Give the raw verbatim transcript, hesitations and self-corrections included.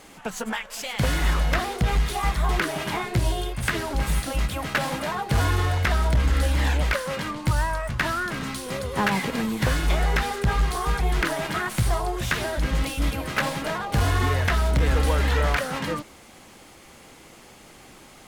for some action. When you get home late, I need to sleep. You go to work on me. Go to work on me. I like it when you do. And in the morning when I socially, you go to work yeah, on me. Get to work, girl.